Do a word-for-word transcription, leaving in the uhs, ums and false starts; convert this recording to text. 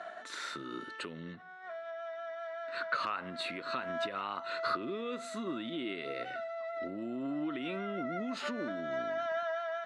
此中。看取汉家何似夜，武陵无数